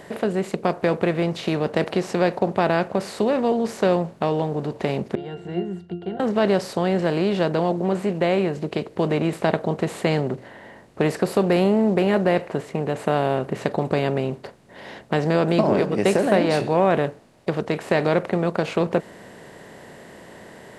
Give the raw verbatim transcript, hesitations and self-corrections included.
fazer esse papel preventivo, até porque você vai comparar com a sua evolução ao longo do tempo. E às vezes pequenas variações ali já dão algumas ideias do que poderia estar acontecendo. Por isso que eu sou bem, bem adepta assim, dessa, desse acompanhamento. Mas, meu amigo, oh, eu vou excelente. ter que sair agora. Eu vou ter que sair agora porque o meu cachorro está